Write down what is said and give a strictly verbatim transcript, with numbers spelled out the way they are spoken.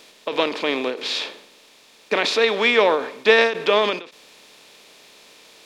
of unclean lips. Can I say we are dead, dumb, and